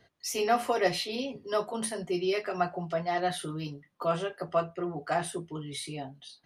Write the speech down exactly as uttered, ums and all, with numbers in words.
Si no fóra així, no consentiria que m'acompanyara sovint, cosa que pot provocar suposicions.